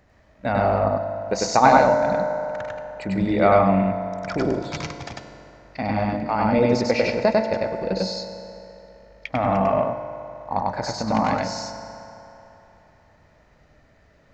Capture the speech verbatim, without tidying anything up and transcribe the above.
uh, the style of them to be um, tools. And I made a special effect here for this. Uh, I'll customize